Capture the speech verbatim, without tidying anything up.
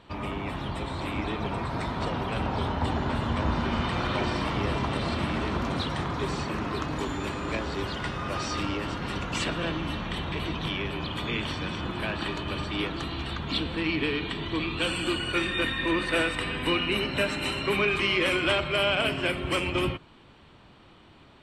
Sabrán que te quiero esas calles vacías. Yo te iré contando tantas cosas bonitas como el día en la playa cuando